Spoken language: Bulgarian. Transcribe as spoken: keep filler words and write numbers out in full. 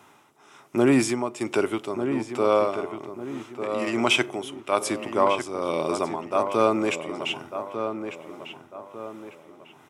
Нали, взимат интервюта, нали, взимат интервюта, нали, да, или имаше консултации тогава за, за мандата, нещо имаше.